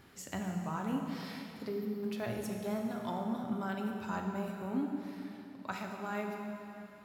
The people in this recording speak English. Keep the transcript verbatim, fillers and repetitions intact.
and our body. Today's mantra is again Om Mani Padme Hum. I have a live